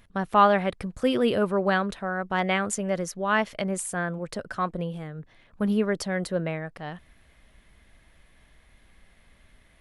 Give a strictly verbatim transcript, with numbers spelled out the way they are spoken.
My father had completely overwhelmed her by announcing that his wife and his son were to accompany him when he returned to America.